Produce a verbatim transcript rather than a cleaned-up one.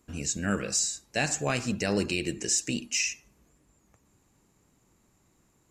He's nervous. That's why he delegated the speech.